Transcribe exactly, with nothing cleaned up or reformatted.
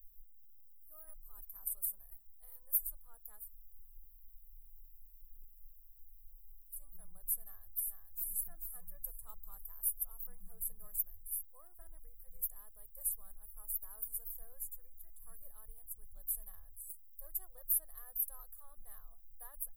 You're a podcast listener, and this is a podcast from Libsyn Ads. Choose from hundreds of top podcasts offering host endorsements, or run a reproduced ad like this one across thousands of shows to reach your target audience with Libsyn Ads. Go to libsyn ads dot com now. That's